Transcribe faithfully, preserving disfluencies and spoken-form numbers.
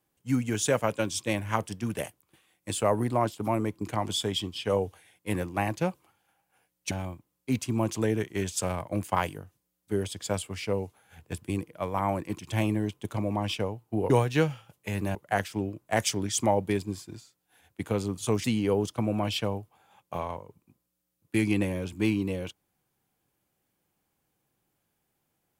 you yourself have to understand how to do that. And so I relaunched the Money Making Conversation show in Atlanta. Uh, eighteen months later, it's uh, on fire. Very successful show that's been allowing entertainers to come on my show who are Georgia and uh, actual, actually small businesses because of so C E Os come on my show, uh, billionaires, millionaires.